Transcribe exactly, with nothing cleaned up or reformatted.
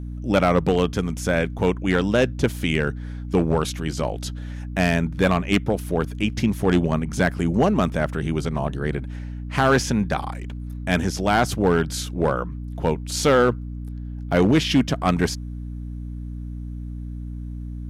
let out a bulletin that said, quote, "We are led to fear the worst result." And then on April fourth, eighteen forty-one, exactly one month after he was inaugurated, Harrison died. And his last words were, quote, "Sir, I wish you to understand